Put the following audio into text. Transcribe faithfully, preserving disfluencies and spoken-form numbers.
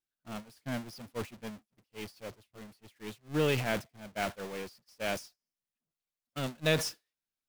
Um, it's kind of this unfortunately been the case throughout this program's history, has really had to kind of bat their way of success. Um, and that's